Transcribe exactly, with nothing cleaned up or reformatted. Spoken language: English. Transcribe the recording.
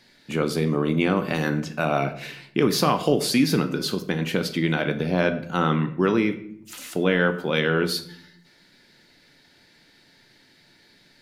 Jose Mourinho. And uh, yeah, we saw a whole season of this with Manchester United. They had um, really flair players.